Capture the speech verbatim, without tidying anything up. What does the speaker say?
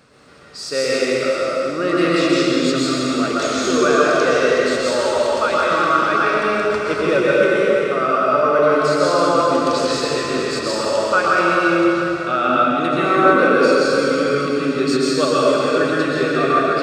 say, uh, Linux, you can do something like go out and install Python. If you have it uh, already installed, you can just say install Python. Um, and if you have Windows, you can do this as well.